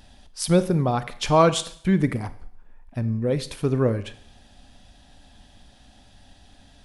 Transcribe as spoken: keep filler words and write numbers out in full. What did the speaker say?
Smith and Mike charged through the gap and raced for the road.